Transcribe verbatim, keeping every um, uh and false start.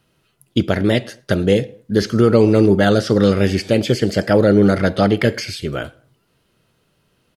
I permet, també, d'escriure una novel·la sobre la resistència sense caure en una retòrica excessiva.